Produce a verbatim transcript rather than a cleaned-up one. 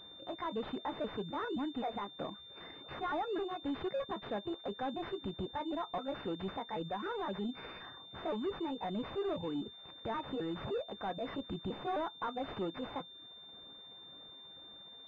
एकादशी असे सुद्धा म्हटलं जातं। श्रावण महिन्यातील शुक्ल पक्षातील एकादशी तिथी पंधरा ऑगस्ट रोजी सकाळी दहा वाजून सव्वीस मिनिटांनी सुरू होईल। त्याच वेळी एकादशी तिथी सोळा ऑगस्ट रोजी